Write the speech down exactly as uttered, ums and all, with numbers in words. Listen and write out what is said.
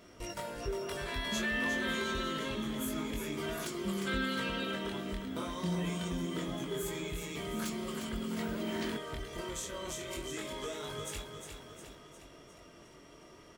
Changer des